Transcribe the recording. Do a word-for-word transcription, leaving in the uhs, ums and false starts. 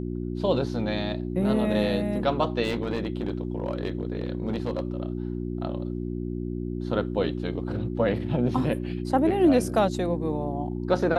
そうですね、えー、なので頑張って英語でできるところは英語で、無理そうだったらあのそれっぽい中国語っぽい感じで喋れるんですか、中国語。少しだ